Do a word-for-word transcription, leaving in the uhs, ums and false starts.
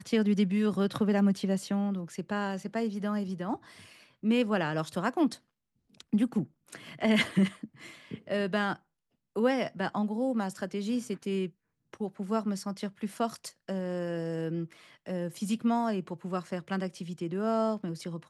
Partir du début, retrouver la motivation. Donc, c'est pas, c'est pas évident, évident. Mais voilà, alors je te raconte. Du coup, euh, euh, ben, ouais, ben, en gros, ma stratégie, c'était pour pouvoir me sentir plus forte euh, euh, physiquement et pour pouvoir faire plein d'activités dehors, mais aussi reprendre